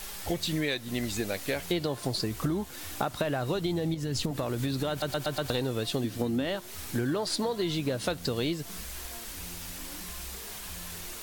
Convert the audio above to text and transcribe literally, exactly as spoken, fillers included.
continuer à dynamiser Dunkerque et d'enfoncer le clou. Après la redynamisation par le Busgrad, la rénovation du front de mer, le lancement des Gigafactories